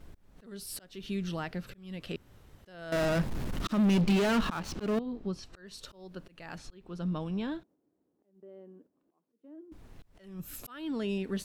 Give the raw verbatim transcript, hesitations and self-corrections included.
there was such a huge lack of communication. The Hamidiya hospital was first told that the gas leak was ammonia, and then oxygen, and finally